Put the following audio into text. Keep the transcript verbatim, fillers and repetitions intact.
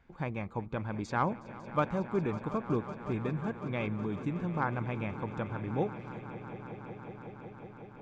hai nghìn không trăm hai mươi sáu và theo quy định của pháp luật thì đến hết ngày mười chín tháng ba năm hai nghìn không trăm hai mươi mốt.